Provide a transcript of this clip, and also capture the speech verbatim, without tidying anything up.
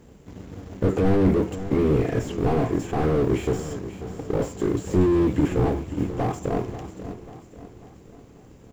O'Callaghan looked me as one of his final wishes was to see me before he passed on.